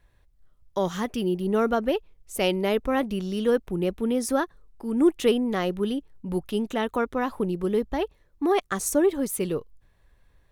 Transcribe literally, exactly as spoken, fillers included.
অহা তিনি দিনৰ বাবে চেন্নাইৰ পৰা দিল্লীলৈ পোনে পোনে যোৱা কোনো ট্ৰেইন নাই বুলি বুকিং ক্লাৰ্কৰ পৰা শুনিবলৈ পাই মই আচৰিত হৈছিলোঁ।